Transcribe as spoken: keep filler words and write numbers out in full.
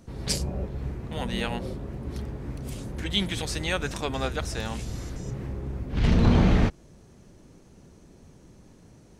Comment dire, plus digne que son seigneur d'être mon adversaire.